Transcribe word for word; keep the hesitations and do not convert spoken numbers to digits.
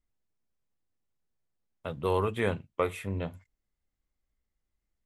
Ha, doğru diyorsun. Bak şimdi.